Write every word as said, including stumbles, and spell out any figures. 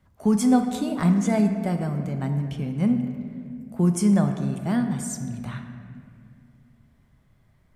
고즈넉히 앉아있다 가운데 맞는 표현은 고즈넉이가 맞습니다.